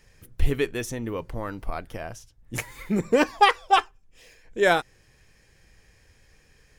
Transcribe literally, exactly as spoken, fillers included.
Pivot this into a porn podcast. Yeah.